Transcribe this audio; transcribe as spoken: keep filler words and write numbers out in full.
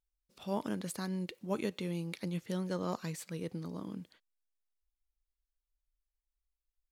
support and understand what you're doing and you're feeling a little isolated and alone.